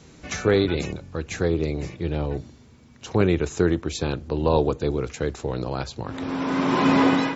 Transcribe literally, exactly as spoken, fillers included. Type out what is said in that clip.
trading are trading, you know, twenty to thirty percent below what they would have traded for in the last market.